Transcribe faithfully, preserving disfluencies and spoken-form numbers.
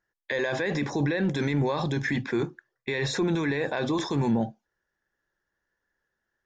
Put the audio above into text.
Elle avait des problèmes de mémoire depuis peu, et elle somnolait à d'autres moments.